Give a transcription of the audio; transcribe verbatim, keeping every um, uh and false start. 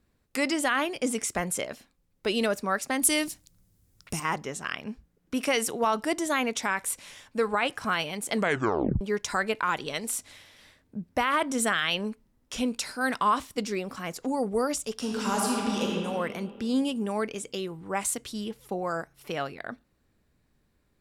Good design is expensive, but you know what's more expensive? Bad design. Because while good design attracts the right clients and by your target audience, bad design can turn off the dream clients, or worse, it can cause you to be ignored. And being ignored is a recipe for failure.